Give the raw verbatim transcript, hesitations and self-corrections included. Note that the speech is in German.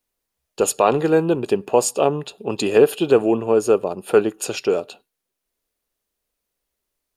Das Bahngelände mit dem Postamt und die Hälfte der Wohnhäuser waren völlig zerstört.